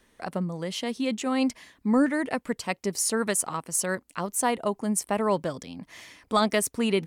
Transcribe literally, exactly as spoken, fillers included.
of a militia he had joined murdered a protective service officer outside Oakland's Federal Building. Blancas pleaded